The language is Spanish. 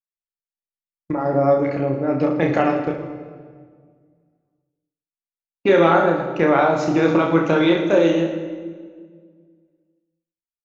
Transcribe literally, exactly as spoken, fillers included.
Más agradable que los vean to- en carácter. Que va, que va, si yo dejo la puerta abierta, ella.